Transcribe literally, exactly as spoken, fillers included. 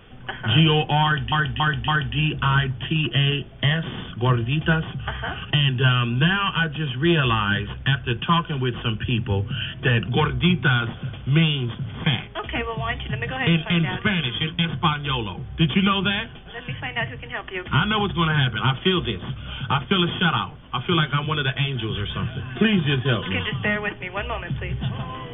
Uh-huh. G O R D I T A S, Gorditas. Uh-huh. And um, now I just realized, after talking with some people, that Gorditas means fat. Okay, well, why don't you, let me go ahead and in, find in out. In Spanish, in Españolo. Did you know that? Let me find out who can help you. I know what's going to happen. I feel this. I feel a shutout. I feel like I'm one of the angels or something. Please just help me. You can just bear with me. One moment, please.